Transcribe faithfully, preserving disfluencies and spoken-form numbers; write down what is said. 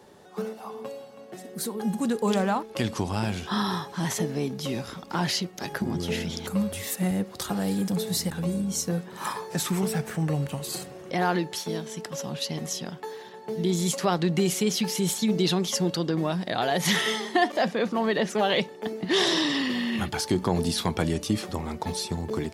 Oh là là. Beaucoup de oh là là. Quel courage. Ah, ça va être dur. Ah, je sais pas comment ouais. tu fais. Comment tu fais pour travailler dans ce service? Souvent, ça plombe l'ambiance. Et alors, le pire, c'est quand ça enchaîne sur les histoires de décès successifs des gens qui sont autour de moi. Et alors là, ça, ça peut plomber la soirée. Parce que quand on dit soins palliatifs, dans l'inconscient collectif,